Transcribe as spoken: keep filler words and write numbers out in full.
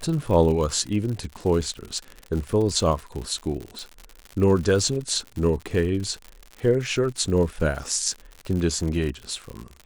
often follow us even to cloisters and philosophical schools. Nor deserts, nor caves, hair shirts, nor fasts can disengage us from them.